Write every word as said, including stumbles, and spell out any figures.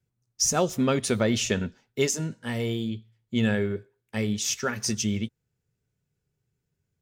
Self-motivation isn't a, you know, a strategy that